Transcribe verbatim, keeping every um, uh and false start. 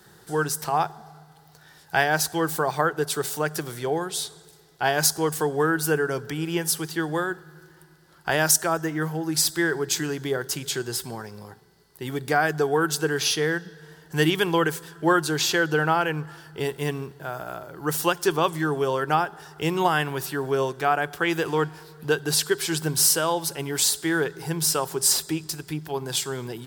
word is taught. I ask, Lord, for a heart that's reflective of yours. I ask, Lord, for words that are in obedience with your word. I ask, God, that your Holy Spirit would truly be our teacher this morning, Lord. That you would guide the words that are shared. And that even, Lord, if words are shared that are not in, in, in uh, reflective of your will or not in line with your will, God, I pray that, Lord, the, the scriptures themselves and your Spirit himself would speak to the people in this room, that